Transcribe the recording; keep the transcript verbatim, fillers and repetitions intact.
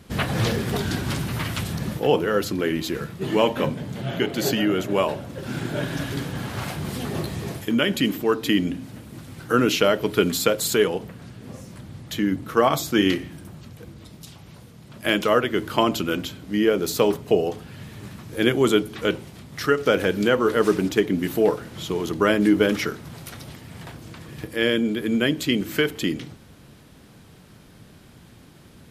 Oh, there are some ladies here. Welcome. Good to see you as well. In nineteen fourteen, Ernest Shackleton set sail to cross the Antarctica continent via the South Pole, and it was a, a trip that had never, ever been taken before, so it was a brand new venture. And in nineteen fifteen,